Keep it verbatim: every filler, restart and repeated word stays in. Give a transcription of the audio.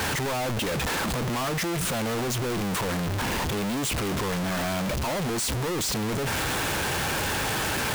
arrived yet, but Marjorie Fenner was waiting for him, a newspaper in her hand, almost bursting with it.